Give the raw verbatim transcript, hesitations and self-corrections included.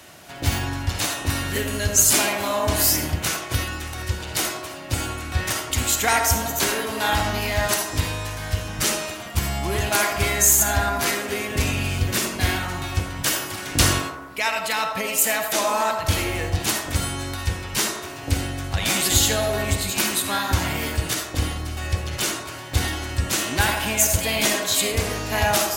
Living in the same old scene. Two strikes and the third will knock me out. Well, I guess I'm really leaving now. Got a job, pays half what I did. I use a shovel, used to use my head. And I can't stand shit pals.